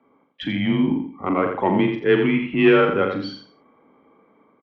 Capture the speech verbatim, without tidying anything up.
to you, and I commit every hair that is